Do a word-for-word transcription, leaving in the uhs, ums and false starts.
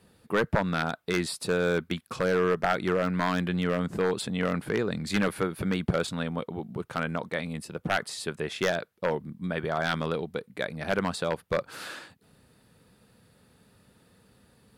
grip on that is to be clearer about your own mind and your own thoughts and your own feelings. You know, for, for me personally, and we're, we're kind of not getting into the practice of this yet, or maybe I am a little bit getting ahead of myself, but